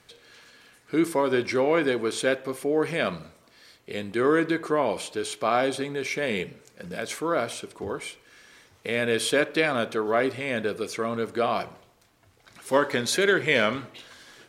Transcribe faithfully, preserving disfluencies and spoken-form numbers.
who for the joy that was set before him endured the cross, despising the shame, and that's for us, of course, and is set down at the right hand of the throne of God. For consider him